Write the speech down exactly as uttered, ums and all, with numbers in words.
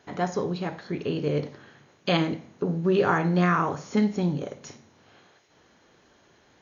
That's what we have created, and we are now sensing it.